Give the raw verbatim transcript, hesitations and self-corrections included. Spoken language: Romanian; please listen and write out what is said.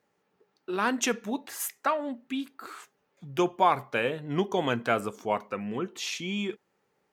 La început stau un pic deoparte, nu comentează foarte mult și